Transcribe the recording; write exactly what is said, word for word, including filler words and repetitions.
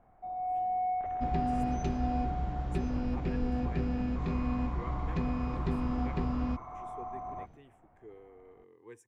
Ouais, c'est